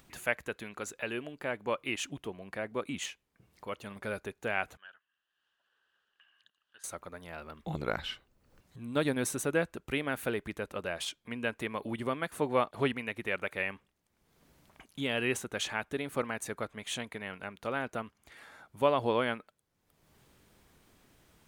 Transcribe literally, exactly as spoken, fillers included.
fektetünk az előmunkákba és utómunkákba is. Kortyolnom kellett egy teát, mert összeakad a nyelvem. András. Nagyon összeszedett, prémán felépített adás. Minden téma úgy van megfogva, hogy mindenkit érdekeljen. Ilyen részletes háttérinformációkat még senkinél nem találtam. Valahol olyan